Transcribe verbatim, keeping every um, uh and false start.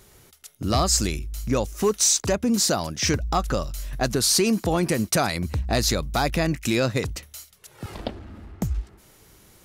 Lastly, your foot's stepping sound should occur at the same point and time as your backhand clear hit.